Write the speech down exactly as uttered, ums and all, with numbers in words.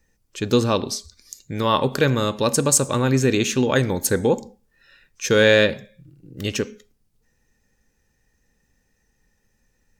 Čiže dosť halus. No a okrem placeba sa v analýze riešilo aj nocebo, čo je niečo...